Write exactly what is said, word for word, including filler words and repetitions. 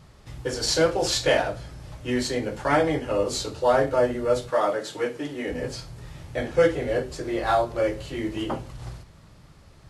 is a simple step using the priming hose supplied by U S Products with the unit and hooking it to the outlet Q D.